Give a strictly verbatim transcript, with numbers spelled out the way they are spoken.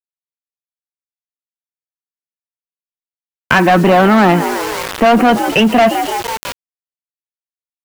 A Gabriel não é. Então eu tô entre